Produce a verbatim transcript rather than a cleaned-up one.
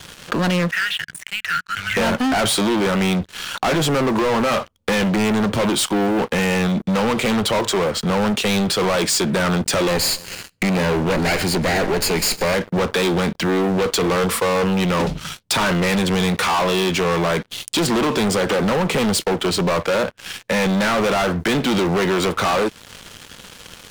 one of your passions. Can you talk a little bit yeah, about that? Yeah, absolutely. I mean, I just remember growing up and being in a public school, and no one came to talk to us. No one came to, like, sit down and tell us, you know, what life is about, what to expect, what they went through, what to learn from, you know, time management in college, or, like, just little things like that. No one came and spoke to us about that. And now that I've been through the rigors of college,